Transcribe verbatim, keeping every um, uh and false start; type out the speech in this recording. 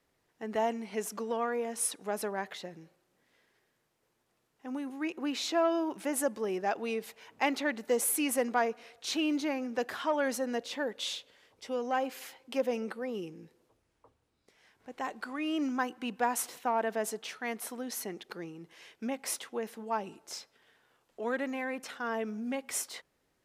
and then his glorious resurrection. And we re- we show visibly that we've entered this season by changing the colors in the church to a life-giving green. But that green might be best thought of as a translucent green mixed with white, ordinary time mixed